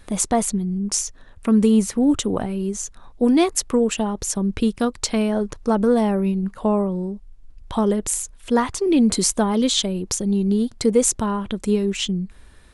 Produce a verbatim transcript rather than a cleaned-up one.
Their specimens from these waterways or nets brought up some peacock-tailed flabellarian coral, polyps flattened into stylish shapes and unique to this part of the ocean.